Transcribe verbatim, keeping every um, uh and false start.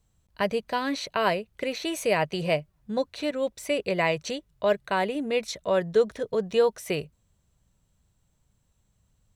अधिकांश आय कृषि से आती है, मुख्य रूप से इलायची और काली मिर्च और दुग्ध उद्योग से।